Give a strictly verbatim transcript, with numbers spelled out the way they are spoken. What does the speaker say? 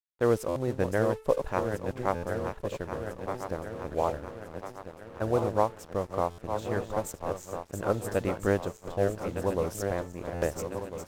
There was only the narrow footpath and the trap where the fishermen crossed down to the water, and when the rocks broke off in sheer precipice, an unsteady bridge of poles and willows spanned the abyss.